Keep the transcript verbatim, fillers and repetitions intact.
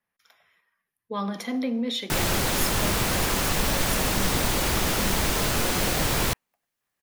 While attending Michigan, he spoke at the University of Michigan.